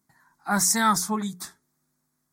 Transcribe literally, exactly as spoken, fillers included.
Assez insolite.